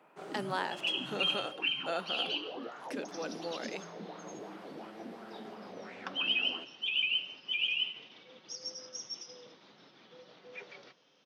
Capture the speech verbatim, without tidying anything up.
and laughed. Uh-huh. Good one, Maury.